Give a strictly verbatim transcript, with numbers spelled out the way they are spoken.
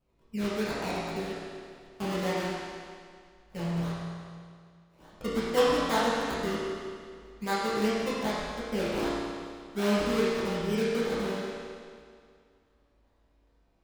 You're a good attitude. And then, you're not. If you focus on the succeed, market makes it up to failure. Those who is committed to